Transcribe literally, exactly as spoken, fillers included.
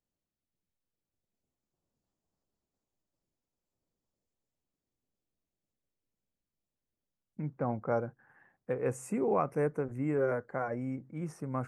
Então, cara, é, é, se o atleta vir a cair e se machucar,